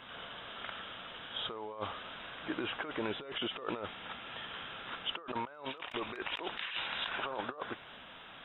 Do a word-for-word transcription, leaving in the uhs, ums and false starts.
So uh, get this cooking. It's actually starting to starting to mound up a little bit. Oh, if I don't drop the